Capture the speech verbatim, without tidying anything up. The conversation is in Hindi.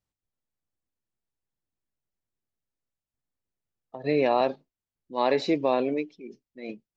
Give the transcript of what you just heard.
अरे यार, महर्षि वाल्मीकि नहीं।